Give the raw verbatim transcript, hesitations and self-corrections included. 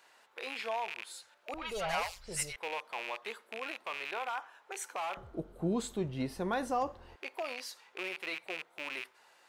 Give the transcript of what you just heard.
em jogos. O ideal seria colocar um water cooler para melhorar, mas claro, o custo disso é mais alto e com isso eu entrei com um cooler